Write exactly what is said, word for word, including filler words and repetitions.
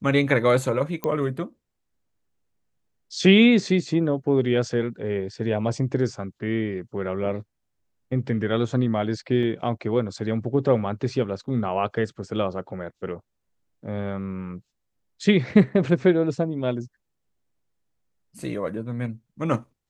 María encargado de zoológico, algo y tú. Sí, sí, sí, no podría ser, eh, sería más interesante poder hablar, entender a los animales que, aunque bueno, sería un poco traumante si hablas con una vaca y después te la vas a comer, pero em, sí, prefiero los animales. Sí, igual yo también. Bueno,